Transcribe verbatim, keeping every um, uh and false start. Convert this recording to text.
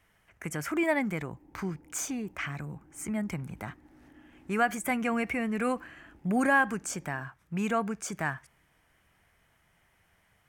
그저 소리나는 대로 부치다로 쓰면 됩니다. 이와 비슷한 경우의 표현으로 몰아붙이다, 밀어붙이다,